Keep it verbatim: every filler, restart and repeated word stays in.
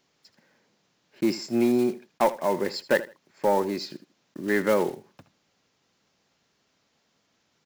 his knee out of respect for his rival.